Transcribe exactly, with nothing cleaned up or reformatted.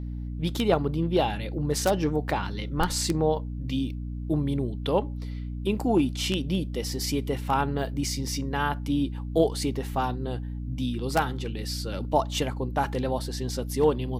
vi chiediamo di inviare un messaggio vocale massimo di un minuto in cui ci dite se siete fan di Cincinnati o siete fan di Los Angeles, un po' ci raccontate le vostre sensazioni,